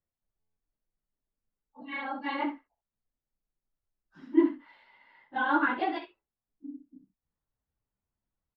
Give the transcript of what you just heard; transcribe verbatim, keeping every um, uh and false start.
OK, OK. Rồi hỏi tiếp đi.